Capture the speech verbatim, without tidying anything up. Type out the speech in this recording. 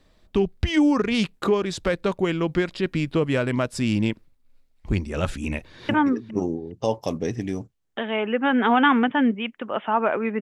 più ricco rispetto a quello percepito a Viale Mazzini. quindi alla fine توقع بقية اليوم. غالبا هو انا عامه دي بتبقى صعبه قوي